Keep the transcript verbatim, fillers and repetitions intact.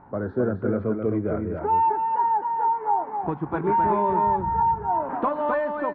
parecer ante las autoridades. Con su permiso, todo esto